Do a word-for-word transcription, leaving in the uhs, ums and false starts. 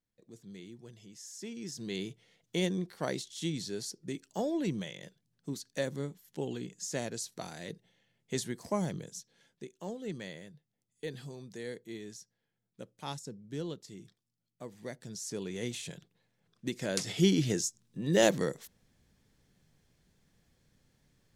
with me when he sees me in Christ Jesus, the only man who's ever fully satisfied his requirements, the only man in whom there is the possibility of reconciliation, because he has never